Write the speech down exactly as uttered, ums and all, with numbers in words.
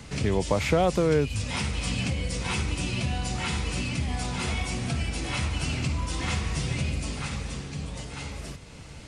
Его пошатывает.